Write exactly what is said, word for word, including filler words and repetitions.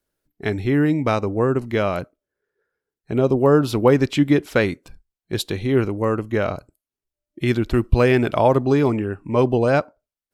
and hearing by the Word of God. In other words, the way that you get faith is to hear the Word of God, either through playing it audibly on your mobile app,